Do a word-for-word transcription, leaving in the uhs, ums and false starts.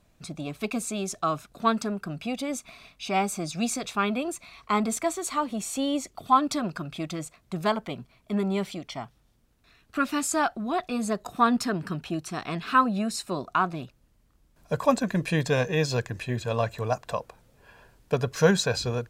to the efficacies of quantum computers, shares his research findings, and discusses how he sees quantum computers developing in the near future. Professor, what is a quantum computer and how useful are they? A quantum computer is a computer like your laptop, but the processor that